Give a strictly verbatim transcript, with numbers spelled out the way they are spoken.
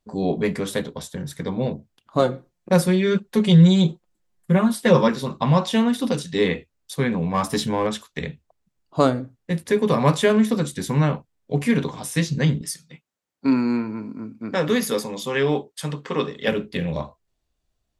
を勉強したりとかしてるんですけども、はい。だからそういう時に、フランスでは割とそのアマチュアの人たちでそういうのを回してしまうらしくて、はい。でということはアマチュアの人たちってそんなお給料とか発生しないんですよね。うんうんうんうん。だからドイツはそのそれをちゃんとプロでやるっていうのが